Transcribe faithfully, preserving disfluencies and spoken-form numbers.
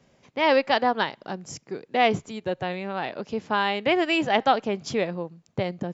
then I wake up then I'm like I'm screwed then I see the timing I'm like okay fine then the thing is I thought can chill at home ten thirty